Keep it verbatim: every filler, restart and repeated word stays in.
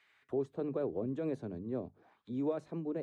보스턴과의 원정에서는요 이와 삼분의